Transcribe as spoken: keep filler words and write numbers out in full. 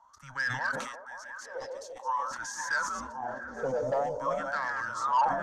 The W A N market is expected to grow to seven point nine billion dollars